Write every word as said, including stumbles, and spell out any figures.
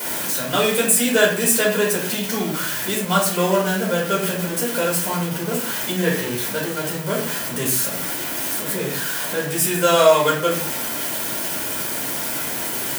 So now you can see that this temperature T two is much lower than the wet bulb temperature corresponding to the inlet air. That is nothing but this. Okay, uh, this is the wet bulb